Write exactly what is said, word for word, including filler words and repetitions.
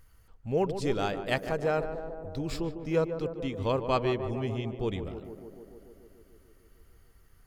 মোট জেলায় এক হাজার দুশো তিয়াত্তরটি ঘর পাবে ভূমিহীন পরিবার।